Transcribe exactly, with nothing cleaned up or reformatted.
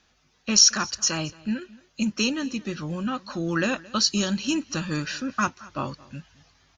Es gab Zeiten, in denen die Bewohner Kohle aus ihren Hinterhöfen abbauten.